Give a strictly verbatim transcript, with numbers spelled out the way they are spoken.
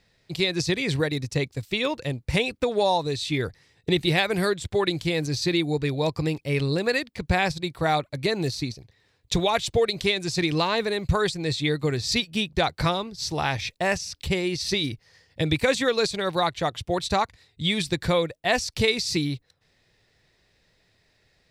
Kansas City is ready to take the field and paint the wall this year. And if you haven't heard, Sporting Kansas City will be welcoming a limited capacity crowd again this season. To watch Sporting Kansas City live and in person this year, go to SeatGeek.com slash SKC. And because you're a listener of Rock Chalk Sports Talk, use the code S K C